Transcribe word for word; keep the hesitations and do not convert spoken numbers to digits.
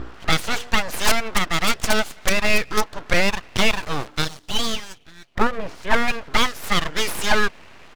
La suspensión de derechos per occuper cargo, el día, comisión del servicio